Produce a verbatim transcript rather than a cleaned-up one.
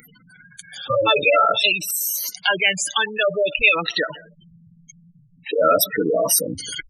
I get ace against another character. Yeah, that's pretty awesome.